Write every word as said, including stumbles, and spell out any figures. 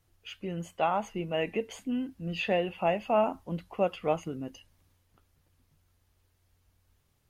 spielen Stars wie Mel Gibson, Michelle Pfeiffer und Kurt Russell mit.